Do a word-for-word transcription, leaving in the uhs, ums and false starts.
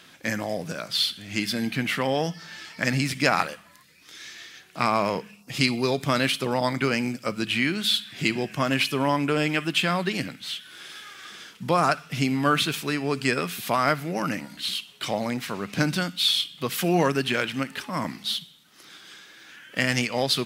in all this. He's in control, and he's got it. Uh, he will punish the wrongdoing of the Jews. He will punish the wrongdoing of the Chaldeans. But he mercifully will give five warnings, calling for repentance before the judgment comes. And he also